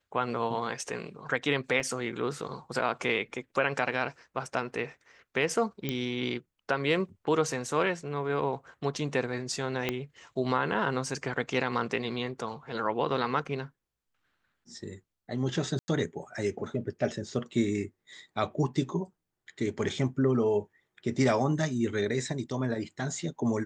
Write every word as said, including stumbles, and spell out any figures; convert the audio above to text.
cuando este, requieren peso incluso, o sea, que, que puedan cargar bastante peso y también puros sensores, no veo mucha intervención ahí humana, a no ser que requiera mantenimiento el robot o la máquina. Sí. Hay muchos sensores, pues. Hay, por ejemplo, está el sensor que, acústico, que por ejemplo lo, que tira ondas y regresan y toman la distancia, como el